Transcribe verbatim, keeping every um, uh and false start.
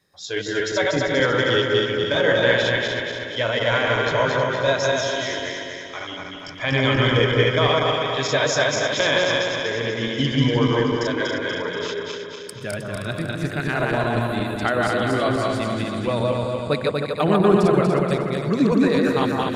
So you're expecting there to get better next year. Yeah, that guy that was already the best this year. I mean, depending on who they pick up, it just has a chance they're going to be even more great contenders than they were this year. Yeah, yeah, I think that's going to add a lot on the entire Utah team as well. Like, like I want to talk about something. Like, really look at it.